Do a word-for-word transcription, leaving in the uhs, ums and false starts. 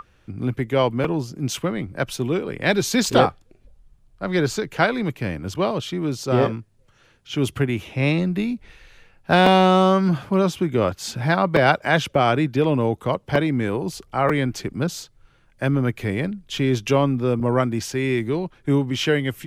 Olympic gold medals in swimming, absolutely, and a sister. Yep. Don't forget a sister, Kaylee McKean as well. She was um, yep. she was pretty handy. Um, what else we got? How about Ash Barty, Dylan Alcott, Paddy Mills, Arian Titmus, Emma McKeon. Cheers, John the Morundi Sea Eagle, who will be sharing a, f-